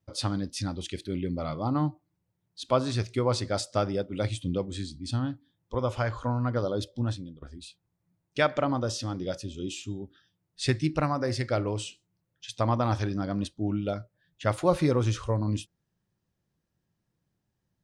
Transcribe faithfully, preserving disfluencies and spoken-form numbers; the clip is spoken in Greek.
κάτσαμε έτσι να το σκεφτούμε λίγο παραπάνω. Σπάζει σε δύο βασικά στάδια, τουλάχιστον το που συζητήσαμε. Πρώτα φάει χρόνο να καταλάβεις πού να συγκεντρωθείς. Ποια πράγματα είναι σημαντικά στη ζωή σου, σε τι πράγματα είσαι καλός, και σταμάτα να θέλεις να κάνεις πουλά. Και αφού αφιερώσεις χρόνο